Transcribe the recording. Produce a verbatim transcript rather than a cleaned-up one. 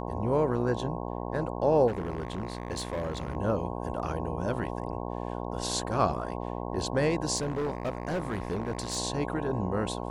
in your religion, and all the religions, as far as I know, and I know everything, the sky is made the symbol of everything that is sacred and merciful.